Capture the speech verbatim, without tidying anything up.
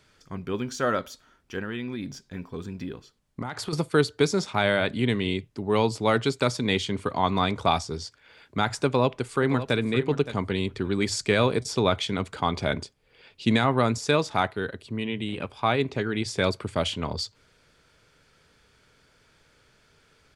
on building startups, generating leads, and closing deals. Max was the first business hire at Udemy, the world's largest destination for online classes. Max developed the framework that enabled the company to really scale its selection of content. He now runs Sales Hacker, a community of high-integrity sales professionals.